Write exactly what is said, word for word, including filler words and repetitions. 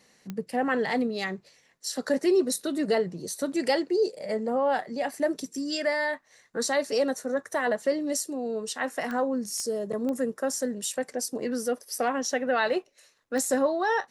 بالكلام عن الانمي يعني. بس فكرتني باستوديو جلبي. استوديو جلبي اللي هو ليه افلام كتيره، مش عارف ايه. انا اتفرجت على فيلم اسمه مش عارفه هاولز ذا موفينج كاسل، مش فاكره اسمه ايه بالظبط بصراحه، مش هكدب عليك. بس هو